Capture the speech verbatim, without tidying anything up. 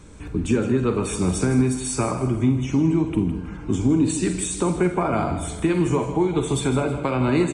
O dia D da vacinação é neste sábado, vinte e um de outubro. Os municípios estão preparados. Temos o apoio da sociedade paranaense.